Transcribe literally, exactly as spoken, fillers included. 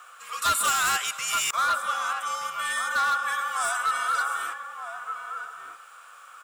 قصائدي